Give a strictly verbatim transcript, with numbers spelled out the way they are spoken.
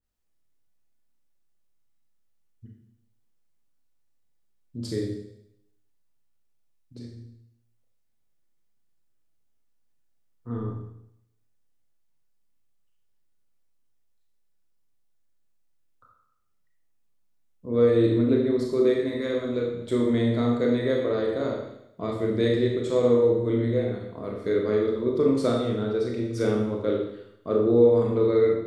जी जी। हाँ वही मतलब कि उसको देखने गए, मतलब जो मेन काम करने गए पढ़ाई का, और फिर देख लिए कुछ और और वो भूल भी गए, और फिर भाई वो वो तो नुकसान ही है ना, जैसे कि एग्जाम हो कल, और वो हम लोग अगर